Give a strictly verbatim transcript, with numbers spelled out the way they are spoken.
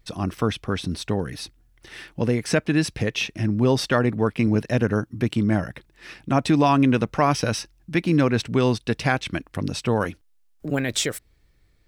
on first-person stories. Well, they accepted his pitch, and Will started working with editor Vicki Merrick. Not too long into the process, Vicki noticed Will's detachment from the story. When it's your